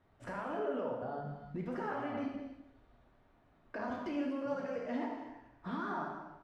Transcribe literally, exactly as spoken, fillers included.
സ്കാളല്ലോ ഇപ്പൊ കാറിടി കറക്റ്റ് ഇരുന്നൂറ് നടക്കല്ലേ ഏഹ് ആ